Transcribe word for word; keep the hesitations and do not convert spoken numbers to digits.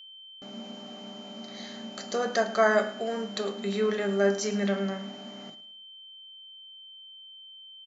Кто такая унту Юлия Владимировна?